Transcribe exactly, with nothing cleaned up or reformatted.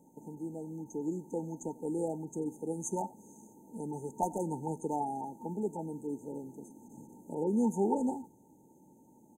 Argentina hay mucho grito, mucha pelea, mucha diferencia, eh, nos destaca y nos muestra completamente diferentes. La reunión fue buena,